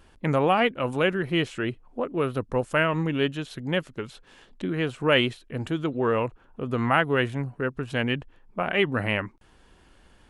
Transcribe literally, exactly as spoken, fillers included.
In the light of later history, what was the profound religious significance to his race and to the world of the migration represented by Abraham?